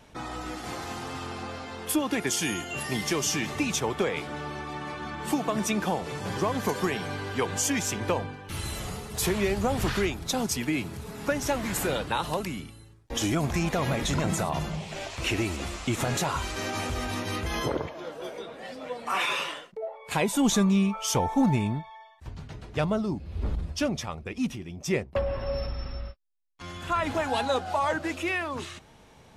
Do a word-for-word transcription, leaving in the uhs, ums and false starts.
做对的事，你就是地球队。富邦金控 Run for Green 永续行动，全员 Run for Green 召集令，分享绿色拿好礼。只用第一道麦汁酿造 ，Killing 一番炸。台塑生医守护您。Yamalu 正常的一体零件。太会玩了 ，Barbecue。